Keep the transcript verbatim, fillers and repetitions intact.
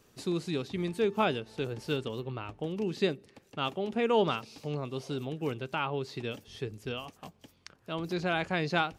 速度是游戏里面最快的，所以很适合走这个马弓路线。马弓配肉马，通常都是蒙古人在大后期的选择啊。好，那我们接下来看一下